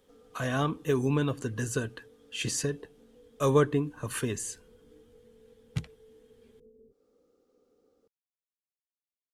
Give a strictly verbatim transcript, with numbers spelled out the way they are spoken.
"I am a woman of the desert," she said, averting her face.